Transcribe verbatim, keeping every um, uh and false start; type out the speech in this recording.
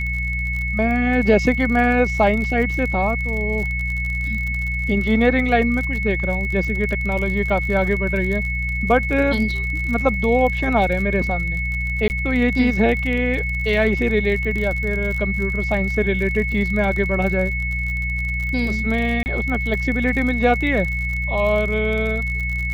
मैं जैसे कि मैं साइंस साइड से था, तो इंजीनियरिंग लाइन में कुछ देख रहा हूँ, जैसे कि टेक्नोलॉजी काफ़ी आगे बढ़ रही है। बट हाँ जी। मतलब दो ऑप्शन आ रहे हैं मेरे सामने। एक तो ये हम्म, चीज़ है कि एआई से रिलेटेड या फिर कंप्यूटर साइंस से रिलेटेड चीज़ में आगे बढ़ा जाए, हम्म, उसमें उसमें फ्लेक्सिबिलिटी मिल जाती है और